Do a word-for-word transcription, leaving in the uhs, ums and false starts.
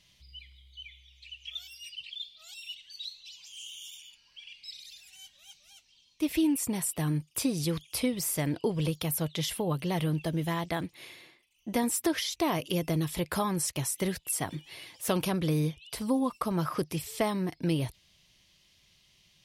Det finns nästan tiotusen olika sorters fåglar runt om i världen. Den största är den afrikanska strutsen som kan bli två komma sjuttiofem meter.